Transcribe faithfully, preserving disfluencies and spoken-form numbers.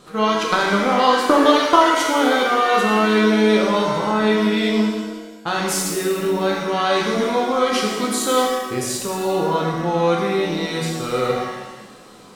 Crouch and rouse from my couch whereas I lay a-hiding, and still do I cry to your worship, good sir, bestow on poor Denis her.